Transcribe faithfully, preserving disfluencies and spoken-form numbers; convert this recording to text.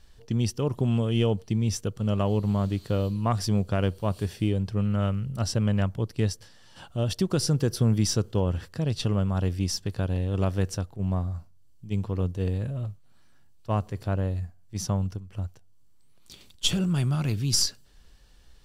Optimistă, oricum e optimistă până la urmă, adică maximul care poate fi într-un asemenea podcast. Știu că sunteți un visător. Care e cel mai mare vis pe care îl aveți acum, dincolo de toate care vi s-au întâmplat? Cel mai mare vis?